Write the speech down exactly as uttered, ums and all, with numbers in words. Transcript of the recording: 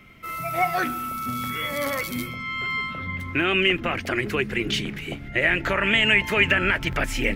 Non mi importano i tuoi principi, e ancor meno i tuoi dannati pazienti.